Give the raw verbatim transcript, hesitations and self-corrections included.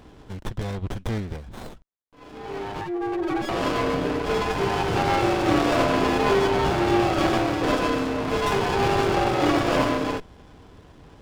to be able to do this.